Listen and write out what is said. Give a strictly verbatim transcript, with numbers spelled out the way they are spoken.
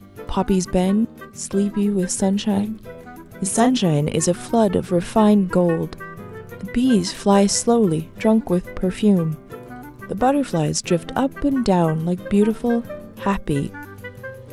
Poppy's bend, sleepy with sunshine. The sunshine is a flood of refined gold. The bees fly slowly, drunk with perfume. The butterflies drift up and down like beautiful, happy